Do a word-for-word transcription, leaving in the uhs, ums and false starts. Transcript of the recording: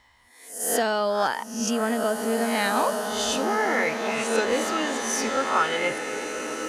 So, do you want to go through them now? Sure, yeah. So this was super fun, and it's